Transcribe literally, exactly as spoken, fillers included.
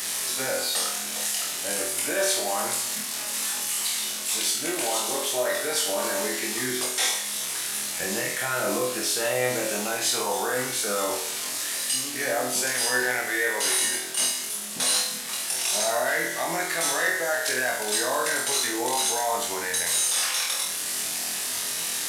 is this. And if this one, this new one looks like this one, and we can use them. And they kind of look the same, got the nice little ring, so yeah, I'm saying we're going to be able to use it. Alright, I'm going to come right back to that, but we are going to put the oil bronze one in there.